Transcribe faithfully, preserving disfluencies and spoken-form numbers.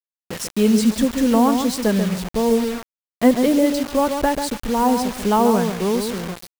The skins he took to Launceston in his boat, and in it he brought back supplies of flour and groceries.